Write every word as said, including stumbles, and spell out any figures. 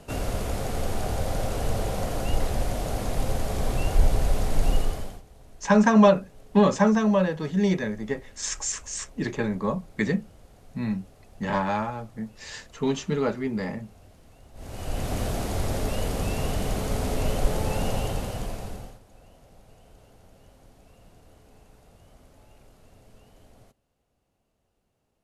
상상만, 어, 상상만 해도 힐링이 되는 거. 이게 슥슥슥 이렇게 하는 거. 그지? 음. 야, 그 좋은 취미를 가지고 있네.